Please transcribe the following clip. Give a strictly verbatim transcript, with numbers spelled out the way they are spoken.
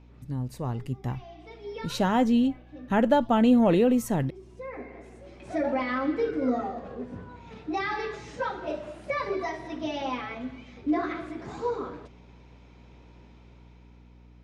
ਨਾਲ ਸਵਾਲ ਕੀਤਾ। ਸ਼ਾਹ ਜੀ, ਹੜ੍ਹ ਦਾ ਪਾਣੀ ਹੌਲੀ ਹੌਲੀ ਸਾਡੇ surround the globe. Now the trumpet summons us again, not as a cause